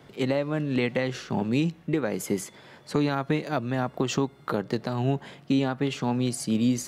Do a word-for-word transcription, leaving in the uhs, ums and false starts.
Eleven latest Xiaomi devices. सो यहाँ पे अब मैं आपको शो कर देता हूँ कि यहाँ पे Xiaomi सीरीज़